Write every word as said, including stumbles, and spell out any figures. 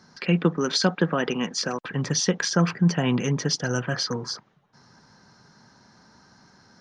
capable of subdividing itself into six self-contained interstellar vessels.